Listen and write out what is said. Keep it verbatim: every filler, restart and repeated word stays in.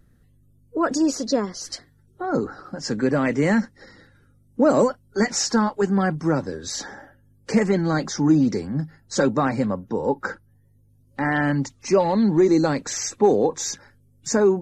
What do you suggest? Oh, that's a good idea. Well, let's start with my brothers. Kevin likes reading, so buy him a book. And John really likes sports, so